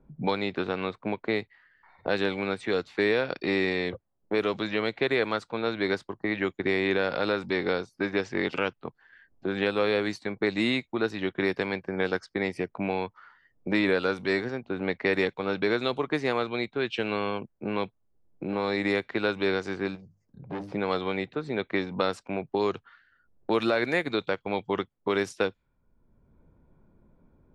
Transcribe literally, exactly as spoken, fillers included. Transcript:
bonito, o sea, no es como que haya alguna ciudad fea, eh, pero pues yo me quería más con Las Vegas porque yo quería ir a, a Las Vegas desde hace rato. Entonces ya lo había visto en películas y yo quería también tener la experiencia como de ir a Las Vegas, entonces me quedaría con Las Vegas, no porque sea más bonito, de hecho no, no, no diría que Las Vegas es el destino más bonito, sino que es más como por, por la anécdota, como por, por esta